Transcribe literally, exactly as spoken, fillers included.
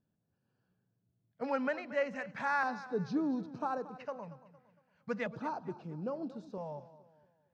And when many days had passed, the Jews plotted to kill him. But their plot became known to Saul.